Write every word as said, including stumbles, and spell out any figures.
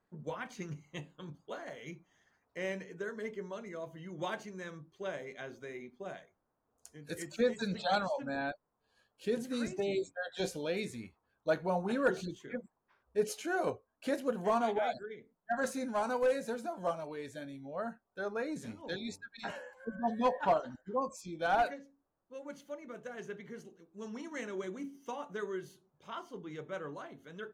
watching him play, and they're making money off of you watching them play as they play. It, it's, it's kids it's, in it's, general, it's, man. Kids these crazy. days, they're just lazy. Like when we were kids, true. it's true. Kids would run away. I agree. Ever seen Runaways? There's no Runaways anymore. They're lazy. No. There used to be no milk carton. You don't see that. Because, well, what's funny about that is that because when we ran away, we thought there was possibly a better life, and there